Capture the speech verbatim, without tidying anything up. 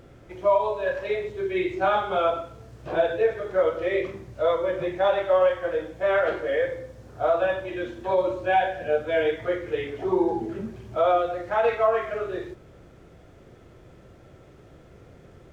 Told there seems to be some uh, uh, difficulty uh, with the categorical imperative. Uh, let me dispose that uh, very quickly too. Uh, the categorical